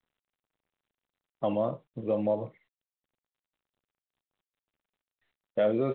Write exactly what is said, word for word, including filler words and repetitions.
Ama uzanmalı. Yani